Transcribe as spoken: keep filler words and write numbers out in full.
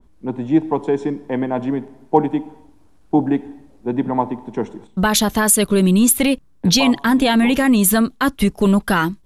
në të gjithë procesin e menaxhimit politik, publik dhe diplomatik të çështjes. Basha tha se kryeministri gjen anti-amerikanizëm aty ku nuk ka.